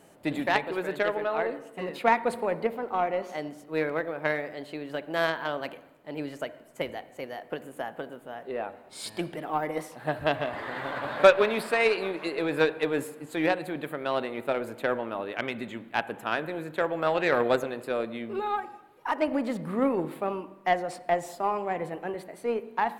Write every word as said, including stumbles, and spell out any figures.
Did you think it was a terrible melody? And the track was for a different artist. And we were working with her, and she was just like, nah, I don't like it. And he was just like, save that, save that, put it to the side, put it to the side. Yeah. Stupid artist. But when you say you, it was a, it was, so you had it to a different melody, and you thought it was a terrible melody. I mean, did you at the time think it was a terrible melody, or it wasn't until you? No, I think we just grew from as a, as songwriters and understand. See, I